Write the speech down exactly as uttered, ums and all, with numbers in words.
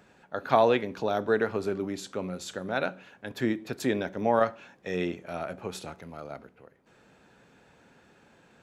Our colleague and collaborator, Jose Luis Gomez Scarmetta, and Tetsuya Nakamura, a, uh, a postdoc in my laboratory.